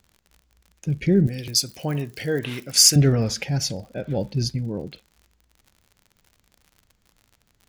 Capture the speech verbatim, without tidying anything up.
The pyramid is a pointed parody of Cinderella's castle at Walt Disney World.